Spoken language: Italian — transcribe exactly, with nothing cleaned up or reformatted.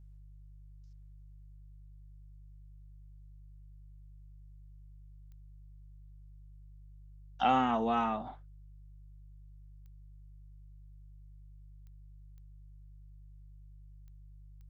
Ah, wow.